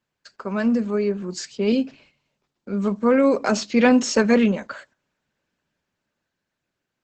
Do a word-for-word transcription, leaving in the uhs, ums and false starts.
Komendy Wojewódzkiej w Opolu aspirant Seweryniak.